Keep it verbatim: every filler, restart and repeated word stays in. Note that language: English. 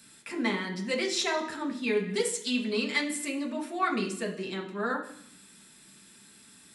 "Command that it shall come here this evening and sing before me," said the emperor.